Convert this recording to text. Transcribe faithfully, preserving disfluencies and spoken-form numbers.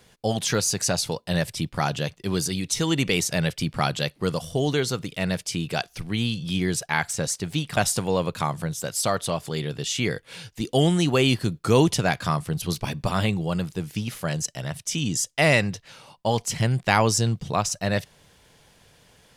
ultra successful N F T project. It was a utility-based N F T project where the holders of the N F T got three years access to V Festival of a conference that starts off later this year. The only way you could go to that conference was by buying one of the VeeFriends N F Ts, and all ten thousand plus N F Ts